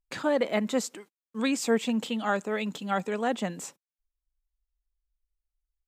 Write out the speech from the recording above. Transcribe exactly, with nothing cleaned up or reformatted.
could and just researching King Arthur and King Arthur legends.